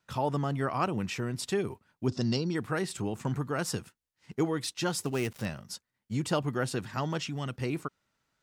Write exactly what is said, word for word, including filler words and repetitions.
Call them on your auto insurance too with the Name Your Price tool from Progressive. It works just the way it sounds. You tell Progressive how much you want to pay for.